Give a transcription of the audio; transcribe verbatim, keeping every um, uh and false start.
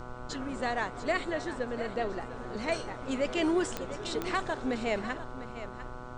الوزارات لا احنا جزء من الدولة. الهيئة إذا كان وصلت باش تحقق مهامها